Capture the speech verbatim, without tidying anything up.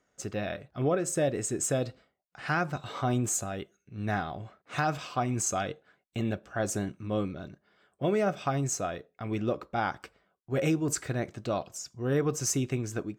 today. And what it said is it said, have hindsight now. Have hindsight in the present moment. When we have hindsight and we look back, we're able to connect the dots. We're able to see things that we